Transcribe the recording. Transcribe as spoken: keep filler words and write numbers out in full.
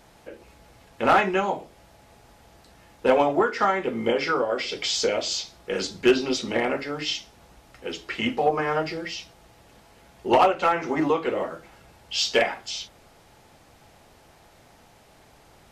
And I know that when we're trying to measure our success as business managers, as people managers, a lot of times we look at our stats.